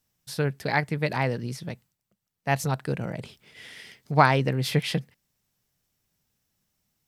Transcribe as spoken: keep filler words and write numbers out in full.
So to activate either of these, like, that's not good already. Why the restriction?